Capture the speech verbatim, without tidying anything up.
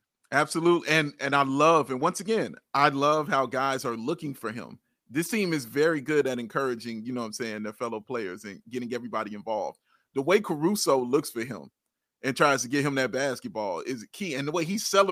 Absolutely. And and I love, and once again, I love how guys are looking for him. This team is very good at encouraging, you know what I'm saying, their fellow players and getting everybody involved. The way Caruso looks for him and tries to get him that basketball is key. And the way he cel-